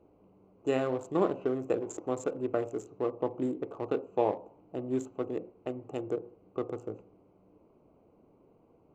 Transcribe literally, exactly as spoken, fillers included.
There was no assurance that the sponsored devices were properly accounted for and used for their intended purposes.